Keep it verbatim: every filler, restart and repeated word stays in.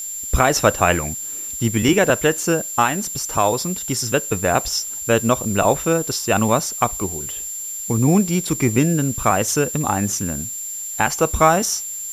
Preisverteilung. Die Beleger der Plätze eins bis tausend dieses Wettbewerbs werden noch im Laufe des Januars abgeholt. Und nun die zu gewinnenden Preise im Einzelnen. Erster Preis